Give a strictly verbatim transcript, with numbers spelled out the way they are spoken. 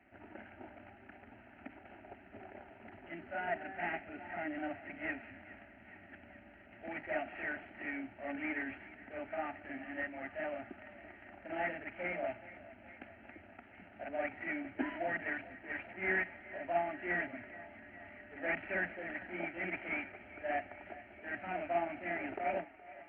Inside, the pack was kind enough to give Boy Scout shirts to our leaders, Bill Costin and Ed Martella. Tonight at the Kayla, I'd like to reward their, their spirit of volunteerism. The red shirts they received indicate that their time of volunteering is probably